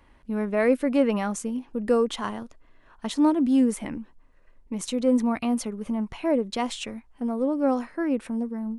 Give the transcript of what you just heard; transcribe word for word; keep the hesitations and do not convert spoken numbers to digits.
You are very forgiving, Elsie. But go, child. I shall not abuse him." Mister Dinsmore answered with an imperative gesture, and the little girl hurried from the room.